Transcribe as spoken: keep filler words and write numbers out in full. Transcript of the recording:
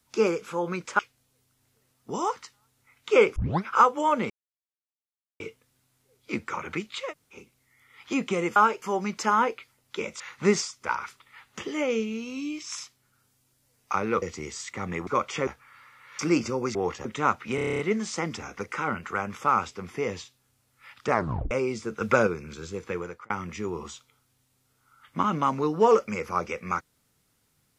Get it for me, Tuck. What? Get it. I want it. You gotta be joking. You get it right for me, Tyke. Get this stuff, please. I looked at his scummy. We got choked. Sleet always watered up, yet in the centre the current ran fast and fierce. Dan gazed at the bones as if they were the crown jewels. My mum will wallop me if I get mucked.